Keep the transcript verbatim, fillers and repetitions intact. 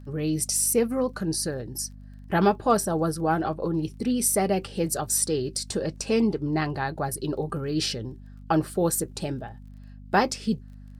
raised several concerns. Ramaphosa was one of only three S A D C heads of state to attend Mnangagwa's inauguration on the fourth of September, but he